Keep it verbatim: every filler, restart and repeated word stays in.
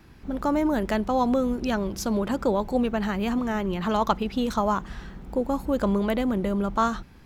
มันก็ไม่เหมือนกันปะวะมึงอย่างสมมติถ้าเกิดว่ากูมีปัญหาที่ทำงานอย่างเงี้ยทะเลาะกับพี่ๆเขาอะกูก็คุยกับมึงไม่ได้เหมือนเดิมแล้วปะ